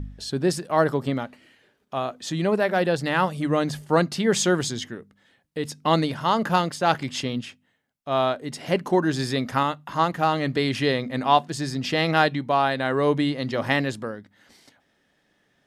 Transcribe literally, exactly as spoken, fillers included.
So this article came out. Uh, so you know what that guy does now? He runs Frontier Services Group. It's on the Hong Kong Stock Exchange. Uh, its headquarters is in Con- Hong Kong and Beijing, and offices in Shanghai, Dubai, Nairobi, and Johannesburg.